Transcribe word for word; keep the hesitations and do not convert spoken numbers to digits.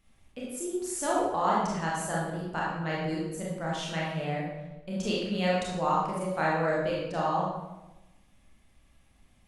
It seems so odd to have somebody button my boots and brush my hair and take me out to walk as if I were a big doll.